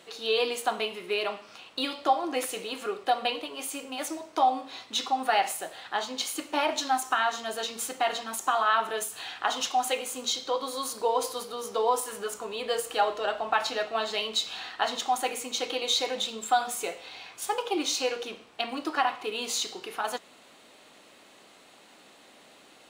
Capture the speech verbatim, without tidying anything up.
que eles também viveram. E o tom desse livro também tem esse mesmo tom de conversa. A gente se perde nas páginas, a gente se perde nas palavras, a gente consegue sentir todos os gostos dos doces, das comidas que a autora compartilha com a gente, a gente consegue sentir aquele cheiro de infância. Sabe aquele cheiro que é muito característico, que faz a